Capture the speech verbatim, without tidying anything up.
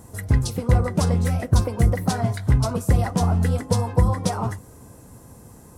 You think we're apologetic? I think we're defiant. Mommy say I gotta be a go, go, get off.